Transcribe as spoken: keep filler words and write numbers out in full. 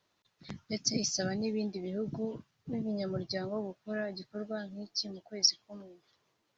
ndetse isaba n'ibindi bihugu b'ibinyamuryango gukora igikorwa nk'iki mu kwezi kumwe